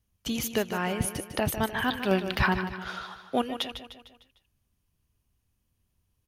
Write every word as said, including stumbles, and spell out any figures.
Dies beweist, dass man handeln kann und